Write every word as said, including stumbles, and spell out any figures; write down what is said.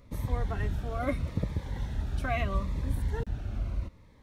four by four trail.